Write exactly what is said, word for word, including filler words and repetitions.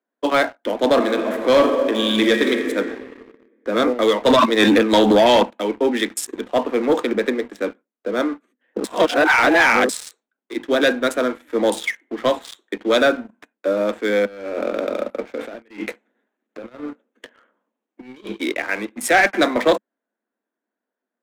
اللغة تعتبر من الأفكار اللي بيتم اكتسابها، تمام، أو يعتبر من الموضوعات أو الأوبجكتس اللي بتتحط في المخ اللي بيتم اكتسابها، تمام. على عكس اتولد مثلا في مصر وشخص اتولد آه في آه في, في أمريكا، تمام. يعني ساعة لما شخص